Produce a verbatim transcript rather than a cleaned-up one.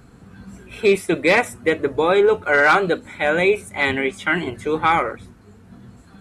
He suggests that the boy look around the palace and return in two hours.